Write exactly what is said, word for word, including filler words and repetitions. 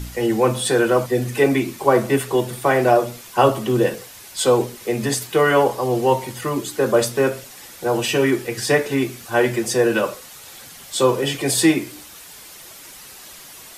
and you want to set it up, then it can be quite difficult to find out how to do that. So in this tutorial, I will walk you through step by step, and I will show you exactly how you can set it up. So as you can see,